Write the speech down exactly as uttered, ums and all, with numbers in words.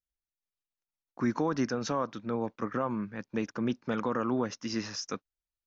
Kui koodid on saadud, nõuab programm, et neid ka mitmel korral uuesti sisestad.